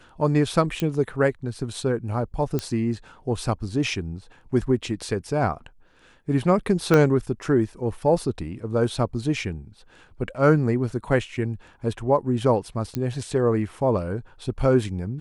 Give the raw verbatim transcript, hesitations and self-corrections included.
on the assumption of the correctness of certain hypotheses or suppositions with which it sets out. It is not concerned with the truth or falsity of those suppositions, but only with the question as to what results must necessarily follow supposing them